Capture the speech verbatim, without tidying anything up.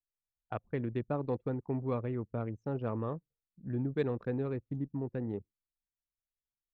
Après le départ d'Antoine Kombouaré au Paris Saint-Germain, le nouvel entraîneur est Philippe Montagnier.